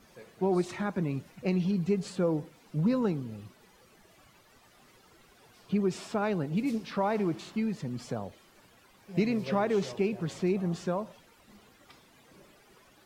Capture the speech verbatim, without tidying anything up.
what was happening, and he did so willingly. He was silent. He didn't try to excuse himself. He didn't try to escape or save himself.